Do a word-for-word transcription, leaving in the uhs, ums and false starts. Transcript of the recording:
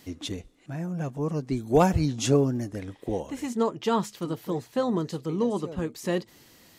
Ma è un lavoro di guarigione del cuore. This is not just for the fulfillment of the law, the Pope said.